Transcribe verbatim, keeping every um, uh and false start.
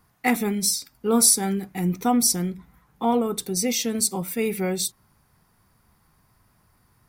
Evans, Lawson and Thompson all owed positions or favors